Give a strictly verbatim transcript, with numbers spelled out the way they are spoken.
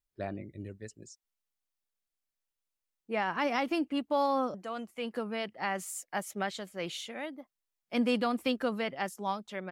planning in their business. Yeah, I, I think people don't think of it as, as much as they should. And they don't think of it as long-term